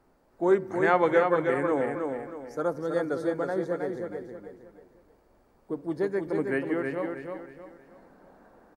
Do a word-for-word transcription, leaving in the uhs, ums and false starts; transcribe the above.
કોઈ ભણ્યા વગર પણ બહેનો સરસ મજાની રસોઈ બનાવી શકે છે? કોઈ પૂછે છે કે તમે ગ્રેજ્યુએટ છો?